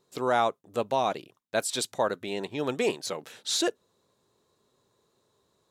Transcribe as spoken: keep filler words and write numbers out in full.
throughout the body. That's just part of being a human being. So sit.